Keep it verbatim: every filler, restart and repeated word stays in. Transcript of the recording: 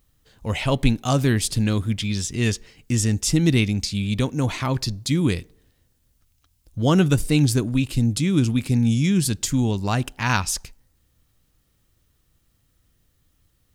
or helping others to know who Jesus is is intimidating to you, you don't know how to do it, one of the things that we can do is we can use a tool like Ask.